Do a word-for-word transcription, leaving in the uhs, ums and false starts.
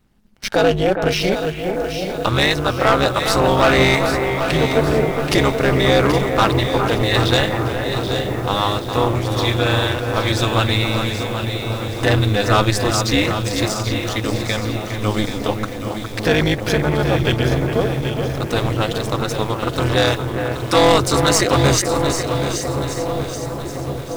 Škaredě prší a my jsme právě absolvovali kinopremiéru, pár dní po premiéře a to už dříve avizovaný Den nezávislosti s českým přídomkem Nový útok, který mi přijmenuje debilní útok. A to je možná ještě slavné slovo, protože to, co jsme si odnesli,